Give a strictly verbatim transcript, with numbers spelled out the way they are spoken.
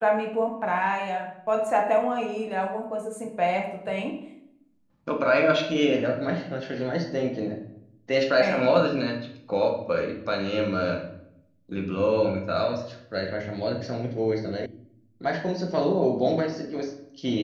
para mim ir para uma praia, pode ser até uma ilha, alguma coisa assim perto, tem? Então, praia eu acho que é o que mais, uma das coisas que mais tem aqui, né? Tem as praias É. famosas, né? Tipo Copa, Ipanema, Leblon e tal, essas praias mais famosas que são muito boas também. Mas como você falou, o bom vai ser que, você- que